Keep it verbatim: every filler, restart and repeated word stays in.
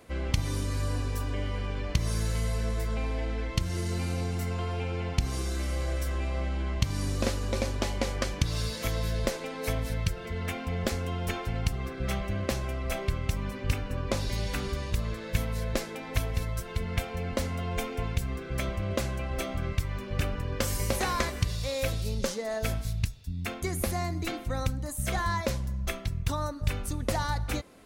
Descending from the sky, come to darken